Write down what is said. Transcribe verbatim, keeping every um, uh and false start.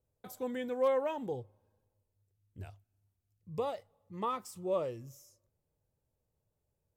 Mox going to be in the Royal Rumble. No. But Mox was